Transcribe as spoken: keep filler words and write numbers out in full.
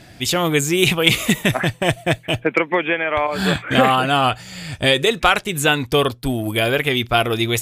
diciamo così, poi è troppo generoso. No, no, eh, del Partizan Tortuga, perché vi parlo di questa